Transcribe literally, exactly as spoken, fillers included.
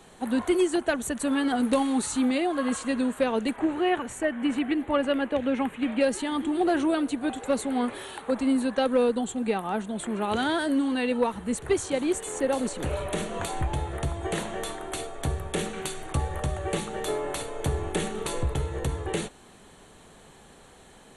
De tennis de table cette semaine dans six mai, on a décidé de vous faire découvrir cette discipline pour les amateurs de Jean-Philippe Gatien. Tout le monde a joué un petit peu de toute façon hein, au tennis de table dans son garage, dans son jardin. Nous on est allé voir des spécialistes, c'est l'heure de s'y mettre.